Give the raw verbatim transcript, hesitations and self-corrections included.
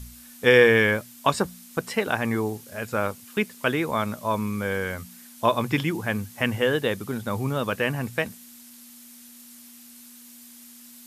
Øh, og så fortæller han jo altså frit fra leveren om, øh, om det liv, han, han havde der i begyndelsen af århundredet, hvordan han fandt